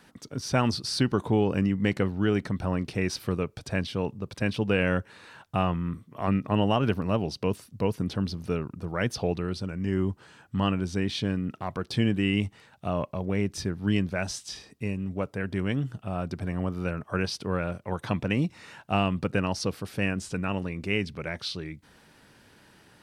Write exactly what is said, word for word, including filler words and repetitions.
It sounds super cool, and you make a really compelling case for the potential, the potential there, um, on on a lot of different levels, both both in terms of the the rights holders and a new monetization opportunity, uh, a way to reinvest in what they're doing, uh, depending on whether they're an artist or a or a company, um, but then also for fans to not only engage but actually